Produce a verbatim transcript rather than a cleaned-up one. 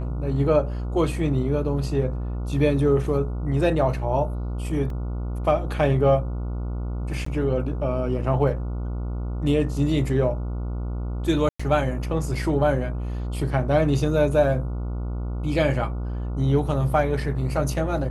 那一个过去你一个东西，即便就是说你在鸟巢去发看一个，就是这个呃演唱会，你也仅仅只有最多十万人，撑死十五万人去看。但是你现在在 B 站上，你有可能发一个视频，上千万的